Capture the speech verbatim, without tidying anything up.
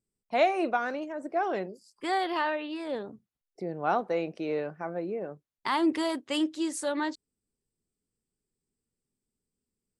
Hey, Bonnie, how's it going? Good. How are you? Doing well, thank you. How about you? I'm good. Thank you so much.